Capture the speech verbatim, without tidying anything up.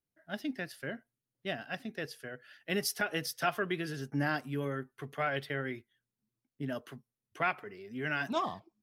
I think that's fair. Yeah, I think that's fair. And it's t- it's tougher because it's not your proprietary, you know, pr- property. You're not. No.